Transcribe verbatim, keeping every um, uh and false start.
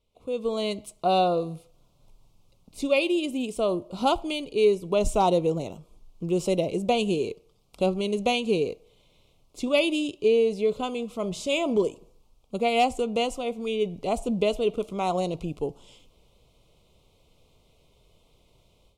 equivalent of two eighty is the, so Huffman is west side of Atlanta. I'm just say that. It's Bankhead. Huffman is Bankhead. two eighty is you're coming from Chamblee. Okay, that's the best way for me to, that's the best way to put for my Atlanta people.